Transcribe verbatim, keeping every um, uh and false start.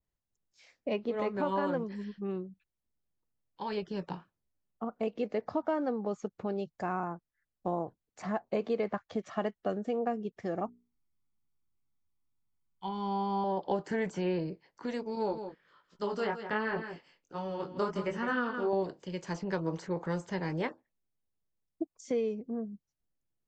애기들 그러면, 커가는, 음, 어, 얘기해봐. 어, 애기들 커가는 모습 보니까, 어, 자, 애기를 낳길 잘했다는 생각이 들어. 어, 어, 들지. 그리고 너도 약간, 어, 너 되게 사랑하고 되게 자신감 넘치고 그런 스타일 아니야? 그치, 음.